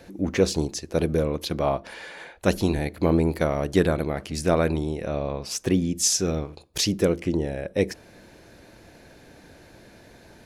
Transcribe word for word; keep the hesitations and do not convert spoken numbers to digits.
účastníci. Tady byl třeba tatínek, maminka, děda nebo nějaký vzdálený uh, strýc, uh, přítelkyně, ex.